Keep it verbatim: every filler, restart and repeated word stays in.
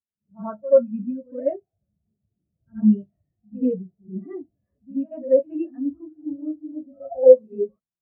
ঝটপট ভিডিও করে আমি দিয়ে দিচ্ছি। হ্যাঁ, দুইটা ড্রেসেরই আমি খুব সুন্দর সুন্দর দুটো কোড দিয়েছি।